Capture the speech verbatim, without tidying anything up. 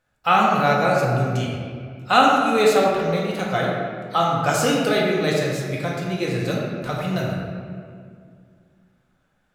आं रागा जोंदों दि आं इउ एस आव थांनायनि थाखाय आं गासै ड्राइभिं लाइसेन्स बिखान्थिनि गेजेरजों थांफिननांगोन।